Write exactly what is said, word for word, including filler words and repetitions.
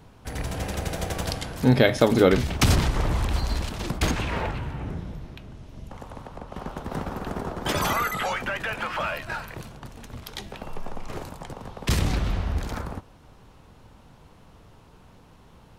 Okay, someone's got him. Hardpoint identified.